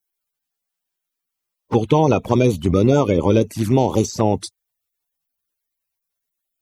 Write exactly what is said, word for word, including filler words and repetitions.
Pourtant, la promesse du bonheur est relativement récente.